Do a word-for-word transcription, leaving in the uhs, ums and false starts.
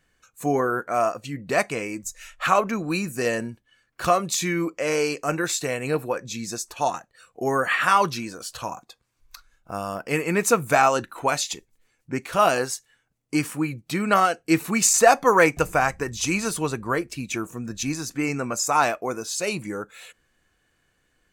for uh, a few decades, how do we then come to a understanding of what Jesus taught or how Jesus taught? Uh, and, and it's a valid question, because if we do not, if we separate the fact that Jesus was a great teacher from the Jesus being the Messiah or the Savior,